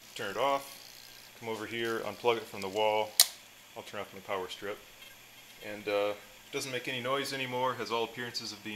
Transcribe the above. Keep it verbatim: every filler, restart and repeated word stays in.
turn it off, come over here, unplug it from the wall. I'll turn off my power strip. And uh, it doesn't make any noise anymore, has all appearances of being